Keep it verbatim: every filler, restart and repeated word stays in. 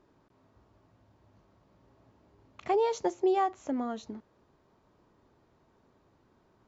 конечно смеяться можно